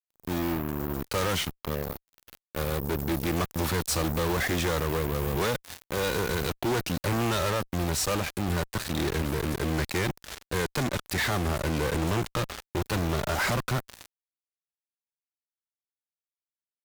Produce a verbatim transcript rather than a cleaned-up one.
تراشق بمقذوفات صلبة وحجارة و و و قوات الأمن أراد من الصالح أنها تخلي المكان. تم اقتحامها المنطقة وتم حرقها.